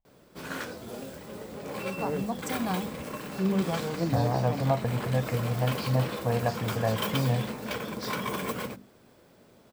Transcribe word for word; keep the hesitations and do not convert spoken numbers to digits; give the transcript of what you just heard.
밥 먹잖아. La última película que vi en el cine fue la película de Sinners.